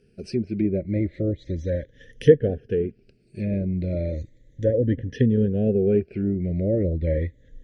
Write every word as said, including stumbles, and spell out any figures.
It seems to be that May first is that kickoff date, and uh, that will be continuing all the way through Memorial Day.